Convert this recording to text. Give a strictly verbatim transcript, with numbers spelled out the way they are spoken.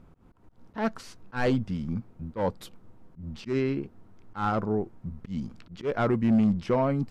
tax I D dot J R B. J R B means Joint